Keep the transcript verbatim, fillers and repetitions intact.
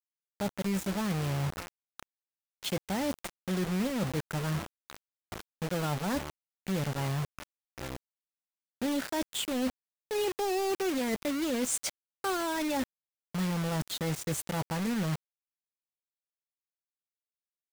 по призванию. Читает Людмила Быкова. Глава первая. Не хочу, не буду я это есть, Аня. Моя младшая сестра Полина